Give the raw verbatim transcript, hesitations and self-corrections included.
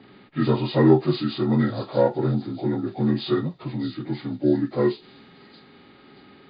Quizás es algo que sí se maneja acá, por ejemplo, en Colombia con el SENA, que es una institución pública